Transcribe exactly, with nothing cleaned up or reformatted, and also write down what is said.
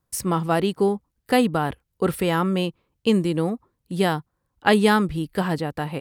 اس ماہواری کو کئی بار عرف عام میں ان دنوں یا ایام بھی کہا جاتا ہے ۔